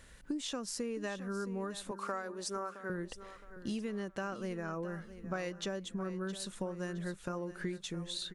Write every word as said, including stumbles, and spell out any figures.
Who shall say that her remorseful cry was not heard, even at that late hour, by a judge more merciful than her fellow creatures?